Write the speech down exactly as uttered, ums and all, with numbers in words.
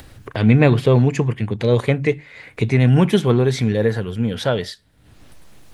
A mí me ha gustado mucho porque he encontrado gente que tiene muchos valores similares a los míos, ¿sabes?